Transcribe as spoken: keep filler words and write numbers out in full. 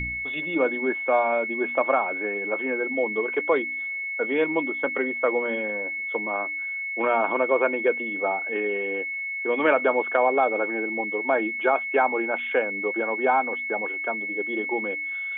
positiva di questa, di questa frase, la fine del mondo, perché poi la fine del mondo è sempre vista come, insomma, una, una cosa negativa, e secondo me l'abbiamo scavallata la fine del mondo, ormai già stiamo rinascendo piano piano, stiamo cercando di capire come